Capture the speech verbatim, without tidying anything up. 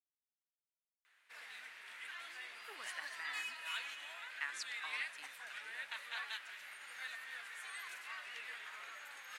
Who was that man? Asked Olive.